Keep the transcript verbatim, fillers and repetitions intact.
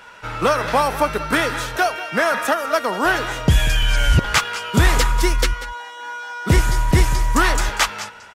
Love the ball, fuck the bitch. Go. Now turn like a wrench.